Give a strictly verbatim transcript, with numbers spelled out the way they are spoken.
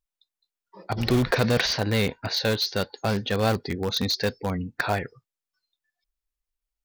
Abdul Qader Saleh asserts that Al-Jabarti was instead born in Cairo.